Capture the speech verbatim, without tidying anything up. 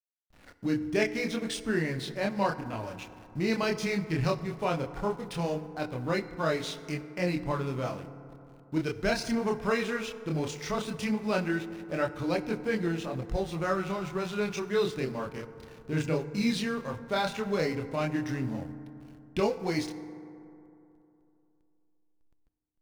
With decades of experience and market knowledge, me and my team can help you find the perfect home at the right price in any part of the valley. With the best team of appraisers, the most trusted team of lenders, and our collective fingers on the pulse of Arizona's residential real estate market, there's no easier or faster way to find your dream home. Don't waste